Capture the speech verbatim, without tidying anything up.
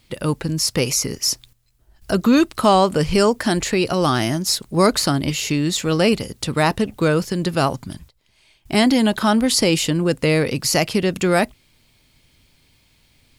open spaces. A group called the Hill Country Alliance works on issues related to rapid growth and development, and in a conversation with their executive director,